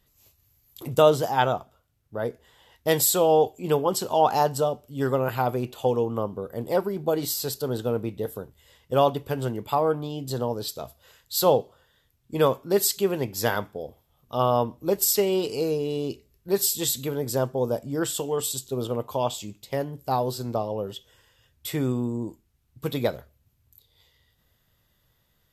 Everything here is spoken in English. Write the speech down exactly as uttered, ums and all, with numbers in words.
it does add up, right? And so, you know, once it all adds up, you're going to have a total number. And everybody's system is going to be different. It all depends on your power needs and all this stuff. So, you know, let's give an example. Um, let's say a, let's just give an example that your solar system is going to cost you ten thousand dollars to put together.